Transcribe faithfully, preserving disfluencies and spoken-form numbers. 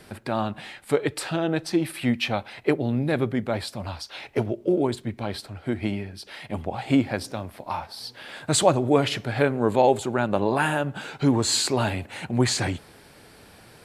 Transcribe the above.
have done for eternity future, it will never be based on us. It will always be based on who he is and what he has done for us. That's why the worship of heaven revolves around the Lamb who was slain. And we say,